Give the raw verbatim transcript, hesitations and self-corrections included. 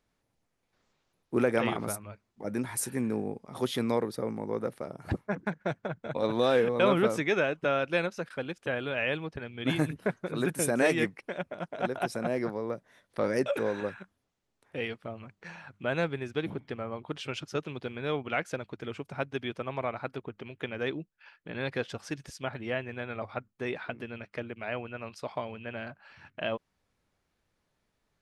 اولى جامعه ايوه مثلا. فاهمك. وبعدين حسيت انه هخش النار بسبب الموضوع ده ف والله لا والله مش بس ف كده، انت هتلاقي نفسك خلفت عيال عيال متنمرين خلفت سناجب. زيك. خلفت سناجب والله. فبعدت والله. ايوه فاهمك. ما انا بالنسبه لي كنت ما, ما كنتش من الشخصيات المتنمره، وبالعكس انا كنت لو شفت حد بيتنمر على حد كنت ممكن اضايقه، لان انا كانت شخصيتي تسمح لي يعني ان انا لو حد ضايق حد ان انا اتكلم معاه وان انا انصحه او ان انا